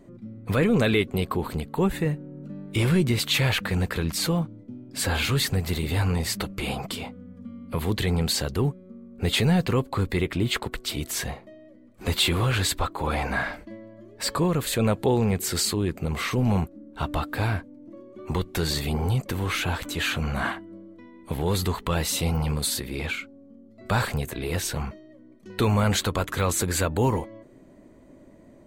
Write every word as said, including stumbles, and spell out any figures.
Варю на летней кухне кофе и, выйдя с чашкой на крыльцо, сажусь на деревянные ступеньки. В утреннем саду начинают робкую перекличку птицы. Да чего же спокойно. Скоро все наполнится суетным шумом, а пока будто звенит в ушах тишина. Воздух по-осеннему свеж, пахнет лесом. Туман, что подкрался к забору,